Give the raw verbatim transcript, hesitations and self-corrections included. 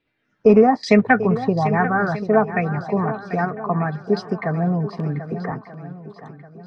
Ella sempre considerava la seva feina comercial com a artísticament insignificant.